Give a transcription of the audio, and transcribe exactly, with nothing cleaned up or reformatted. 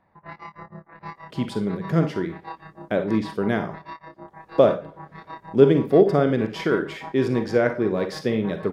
Keeps him in the country, at least for now. But living full-time in a church isn't exactly like staying at the